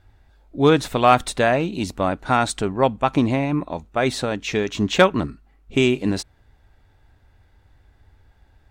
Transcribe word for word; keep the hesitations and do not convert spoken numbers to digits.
Words for Life today is by Pastor Rob Buckingham of Bayside Church in Cheltenham, here in the